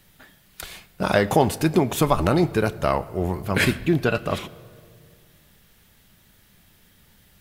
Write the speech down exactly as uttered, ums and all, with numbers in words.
Nej, konstigt nog så vann han inte detta och han fick ju inte detta